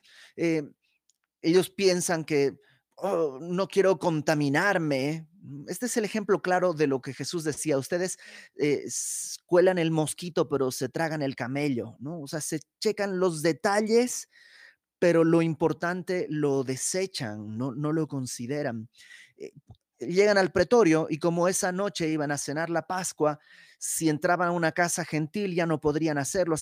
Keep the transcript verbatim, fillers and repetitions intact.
Eh, ellos piensan que oh, no quiero contaminarme. Este es el ejemplo claro de lo que Jesús decía. Ustedes eh, cuelan el mosquito, pero se tragan el camello, ¿no? O sea, se checan los detalles, pero lo importante lo desechan, no, no lo consideran. Eh, llegan al pretorio y como esa noche iban a cenar la Pascua, si entraban a una casa gentil ya no podrían hacerlo,